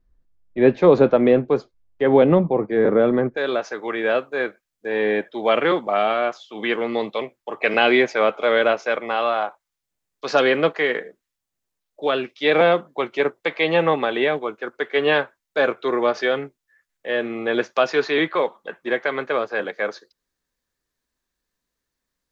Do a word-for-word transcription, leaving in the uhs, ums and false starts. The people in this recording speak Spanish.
Y de hecho, o sea, también, pues, qué bueno, porque realmente la seguridad de, de tu barrio va a subir un montón, porque nadie se va a atrever a hacer nada, pues sabiendo que cualquiera, cualquier pequeña anomalía o cualquier pequeña perturbación en el espacio cívico directamente va a ser el ejército.